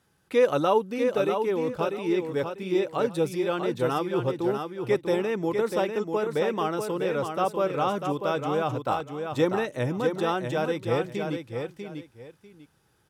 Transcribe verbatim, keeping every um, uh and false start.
કે અલાઉદ્દીન તરીકે ઓળખાતી એક વ્યક્તિએ અલ જઝીરાને જણાવ્યું હતું કે તેણે મોટરસાયકલ પર બે માણસોને રસ્તા પર રાહ જોતા જોયા હતા જેમણે અહમદ જાન જ્યારે ઘેરથી